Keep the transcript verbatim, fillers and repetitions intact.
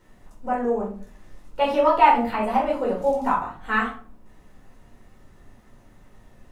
บอลลูนแกคิดว่าแกเป็นใครจะให้ไปคุยกับผู้กำกับอะฮะ